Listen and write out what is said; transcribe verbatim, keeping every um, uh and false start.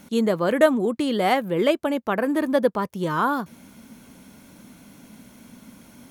இந்த வருடம் ஊட்டில வெள்ளைப்பனி படர்ந்திருந்தது பாத்தியா?